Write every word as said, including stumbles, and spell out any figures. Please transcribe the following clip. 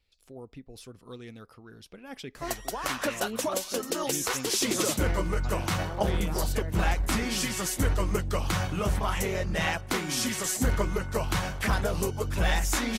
for people sort of early in their careers, but it actually covers a pretty broad anything. She's a snicker licker, only wants the black tea. She's a snicker licker, loves my hair nappy. She's a snicker licker, kinda hood but classy.